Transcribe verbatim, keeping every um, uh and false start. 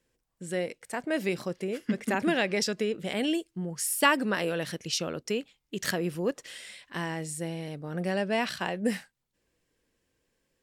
זה קצת מביך אותי, וקצת מרגש אותי, ואין לי מושג מה היא הולכת לשאול אותי, התחייבות, אז בואו נגלה ביחד.